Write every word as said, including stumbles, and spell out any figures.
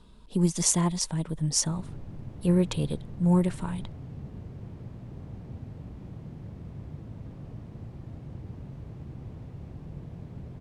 He was dissatisfied with himself, irritated, mortified.